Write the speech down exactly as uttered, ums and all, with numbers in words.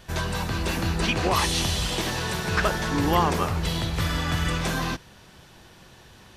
Keep watch. Cut through lava.